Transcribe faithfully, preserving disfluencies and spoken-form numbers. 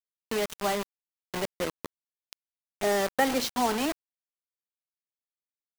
شوي. بلش هون